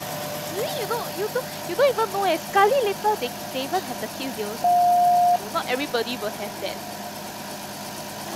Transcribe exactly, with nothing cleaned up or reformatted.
Really, you don't, you don't, you don't even know. Eh, Scully later they, they even have the kills. They also, not everybody will have that.